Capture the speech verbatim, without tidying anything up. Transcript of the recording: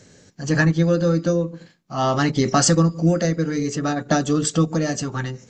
যেখানে কি বলতো হয়তো আহ মানে কি পাশে কোনো কুয়ো টাইপের হয়ে গেছে বা একটা জল স্টক করে আছে ওখানে,